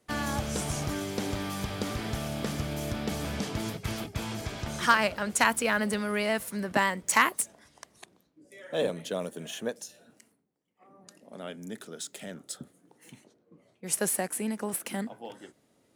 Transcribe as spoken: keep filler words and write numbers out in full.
Hi, I'm Tatiana De Maria from the band Tat. Hey, I'm Jonathan Schmidt. And I'm Nicholas Kent. You're so sexy, Nicholas Kent.